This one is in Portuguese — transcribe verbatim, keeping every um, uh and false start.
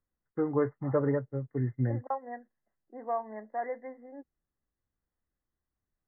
Foi um gosto. Muito obrigado por, por isso mesmo. Igualmente, igualmente. Olha, beijinhos.